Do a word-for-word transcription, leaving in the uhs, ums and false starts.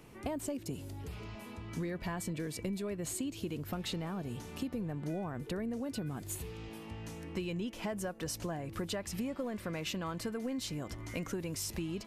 and safety. Rear passengers enjoy the seat heating functionality, keeping them warm during the winter months. The unique heads-up display projects vehicle information onto the windshield, including speed,